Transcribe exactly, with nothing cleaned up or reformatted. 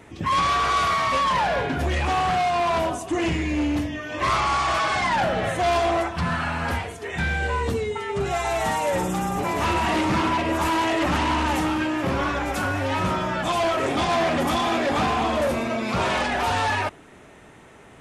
We all scream for ice cream. High, high, high, high. Holy, holy, holy, holy.